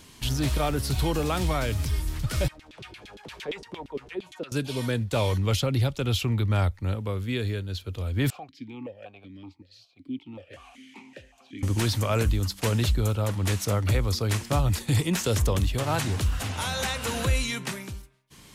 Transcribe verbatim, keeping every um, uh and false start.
sich gerade zu Tode langweilen. Facebook und Insta sind im Moment down. Wahrscheinlich habt ihr das schon gemerkt, ne? Aber wir hier in S W drei, wir funktionieren noch einigermaßen. Das ist eine gute Nachricht. Deswegen begrüßen wir alle, die uns vorher nicht gehört haben und jetzt sagen, hey, was soll ich jetzt machen? Insta ist down, ich höre Radio.